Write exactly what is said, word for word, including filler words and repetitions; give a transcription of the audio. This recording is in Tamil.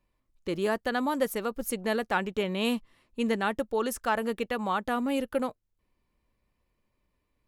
தெரியாத்தனமா அந்த சிவப்பு சிக்னல தாண்டிட்டேனே, இந்த நாட்டு போலீஸ்காரங்க கிட்ட மாட்டாம இருக்கணும்.